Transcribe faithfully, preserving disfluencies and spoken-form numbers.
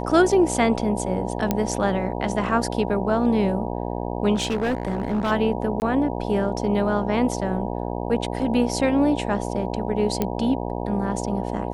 Closing sentences of this letter, as the housekeeper well knew when she wrote them, embodied the one appeal to Noel Vanstone which could be certainly trusted to produce a deep and lasting effect.